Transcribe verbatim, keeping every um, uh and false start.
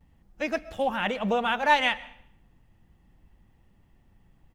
เฮ้ยก็โทรหาดิเอาเบอร์มาก็ได้เนี่ย